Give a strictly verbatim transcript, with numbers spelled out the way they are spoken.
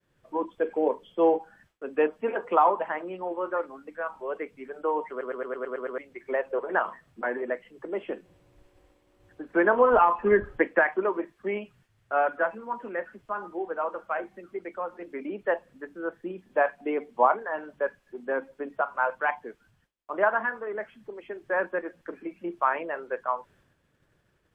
approach the court. So there's still a cloud hanging over the Nondigram verdict, even though we're being declared the winner by the Election Commission. The Trinamool, after its spectacular victory, uh, doesn't want to let this one go without a fight, simply because they believe that this is a seat that they've won and that there's been some malpractice. On the other hand, the Election Commission says that it's completely fine and the council